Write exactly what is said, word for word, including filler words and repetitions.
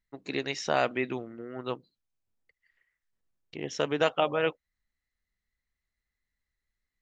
Não queria nem saber do mundo. Queria saber da cabana.